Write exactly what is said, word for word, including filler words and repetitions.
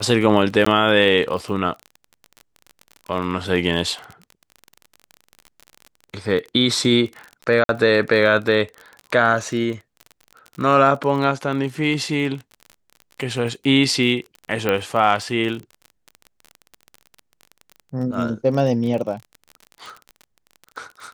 a ser como el tema de Ozuna. O no sé quién es. Dice, easy, pégate, pégate, casi. No la pongas tan difícil. Que eso es easy, eso es fácil. Un, un tema de mierda.